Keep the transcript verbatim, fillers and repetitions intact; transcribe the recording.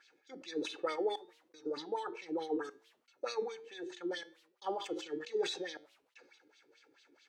就给swim one more time, one more time, one more time,